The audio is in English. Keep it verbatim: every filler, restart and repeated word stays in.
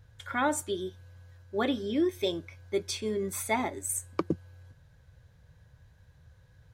Crosby, what do you think the tune says?